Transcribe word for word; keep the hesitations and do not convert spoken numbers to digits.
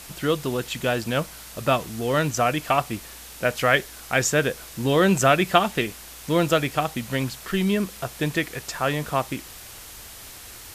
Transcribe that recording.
thrilled to let you guys know about Lorenzotti Coffee. That's right, I said it, Lorenzotti Coffee. Lorenzotti Coffee brings premium, authentic Italian coffee